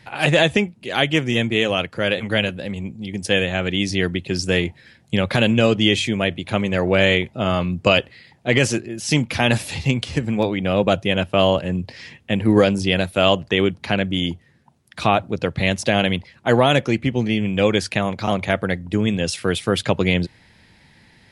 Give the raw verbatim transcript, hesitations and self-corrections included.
I, I think I give the N B A a lot of credit. And granted, I mean, you can say they have it easier because they, you know, kind of know the issue might be coming their way. Um, but I guess it, it seemed kind of fitting given what we know about the N F L and, and who runs the N F L that they would kind of be caught with their pants down. I mean, ironically, people didn't even notice Colin, Colin Kaepernick doing this for his first couple games